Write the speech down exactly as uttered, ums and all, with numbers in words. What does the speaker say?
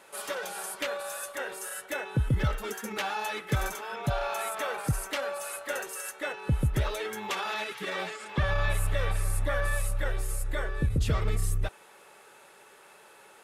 Skirt, skirt, skirt, skirt, мертвых найках. Skirt, skirt, skirt, skirt, белой майке. Skirt, skirt, skirt, skirt, черный стайл.